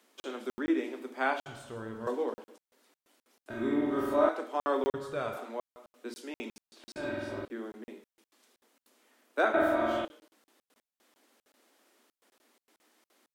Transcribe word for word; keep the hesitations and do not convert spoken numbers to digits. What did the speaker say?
of the reading of the Passion story of our Lord. And we will reflect upon our Lord's death and what this means to sinners like you and me. That reflection